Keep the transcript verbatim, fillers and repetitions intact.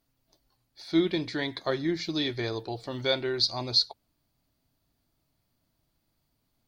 Food and drink are usually available from vendors on the square.